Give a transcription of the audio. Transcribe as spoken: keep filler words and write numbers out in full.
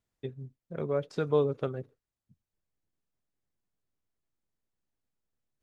Eu gosto de cebola também.